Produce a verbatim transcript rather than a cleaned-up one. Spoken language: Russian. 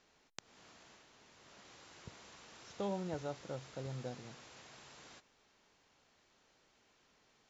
что у меня завтра в календаре